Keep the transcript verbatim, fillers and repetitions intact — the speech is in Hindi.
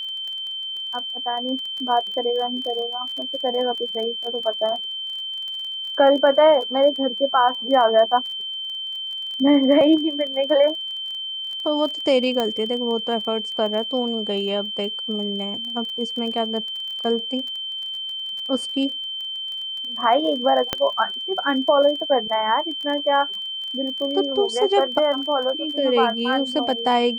अब पता नहीं बात करेगा नहीं करेगा, वैसे करेगा तो सही, इसका तो पता है। कल पता है मेरे घर के पास भी आ गया था, मैं गई नहीं मिलने के लिए। तो वो तो तेरी गलती है, देख वो तो एफर्ट्स कर रहा है, तू नहीं गई है अब देख मिलने। अब इसमें क्या गत- गलती उसकी। भाई एक बार अगर वो un- सिर्फ अनफॉलो ही तो करना है यार, इतना क्या बिल्कुल तो ही तू हो उसे गया, जब कर दे बात अनफॉलो तो नहीं फिर मैं बाद करेगी, में आ उसे जाऊंगी। बताएगी